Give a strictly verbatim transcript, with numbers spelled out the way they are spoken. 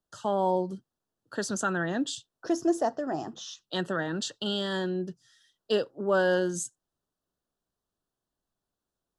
called Christmas on the Ranch. Christmas at the Ranch. At the Ranch. And it was